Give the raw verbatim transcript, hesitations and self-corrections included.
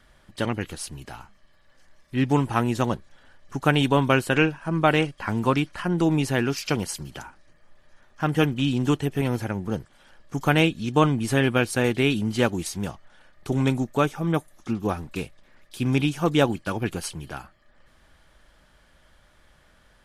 입장을 밝혔습니다. 일본 방위성은 북한의 이번 발사를 한 발의 단거리 탄도미사일로 추정했습니다. 한편 미 인도태평양사령부는 북한의 이번 미사일 발사에 대해 인지하고 있으며 동맹국과 협력국들과 함께 긴밀히 협의하고 있다고 밝혔습니다.